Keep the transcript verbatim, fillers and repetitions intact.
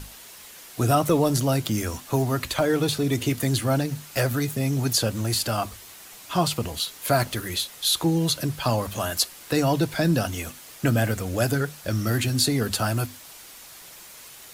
Without the ones like you, who work tirelessly to keep things running, everything would suddenly stop. Hospitals, factories, schools, and power plants, they all depend on you. No matter the weather, emergency, or time of